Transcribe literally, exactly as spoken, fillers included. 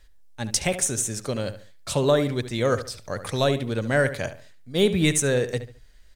and Texas is going to collide with the Earth or collide with America. Maybe it's a, a